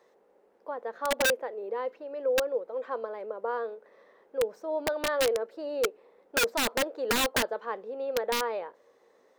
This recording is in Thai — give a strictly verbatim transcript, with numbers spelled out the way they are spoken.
กว่าจะเข้าบริษัทนี้ได้พี่ไม่รู้ว่าหนูต้องทำอะไรมาบ้างหนูสู้มากๆเลยนะพี่หนูสอบตั้งกี่รอบกว่าจะผ่านที่นี่มาได้อะ